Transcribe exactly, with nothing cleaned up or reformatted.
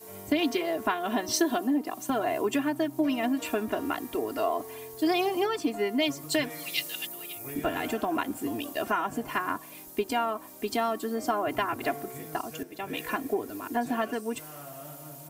陈玉洁反而很适合那个角色哎、欸，我觉得她这部应该是圈粉蛮多的哦，就是因为因为其实那这部演的很多演员本来就都蛮知名的，反而是她比较比较就是稍微大家比较不知道，就比较没看过的嘛，但是她这部